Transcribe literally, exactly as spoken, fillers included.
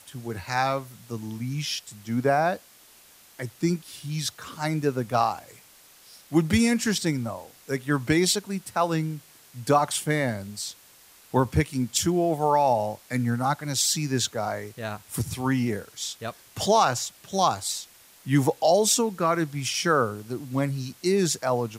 to would have the leash to do that, I think he's kind of the guy. Would be interesting, though. Like, you're basically telling Ducks fans we're picking two overall, and you're not going to see this guy yeah. for three years. Yep. Plus, plus, you've also got to be sure that when he is eligible